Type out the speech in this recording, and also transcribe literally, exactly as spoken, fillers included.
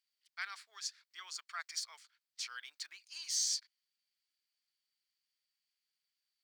And of course, there was the practice of turning to the east.